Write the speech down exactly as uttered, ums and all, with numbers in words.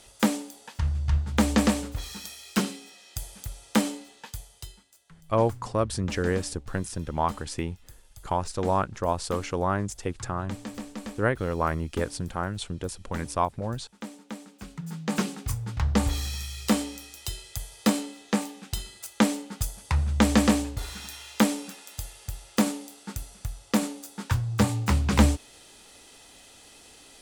Oh, clubs injurious to Princeton democracy. Cost a lot, draw social lines, take time. The regular line you get sometimes from disappointed sophomores.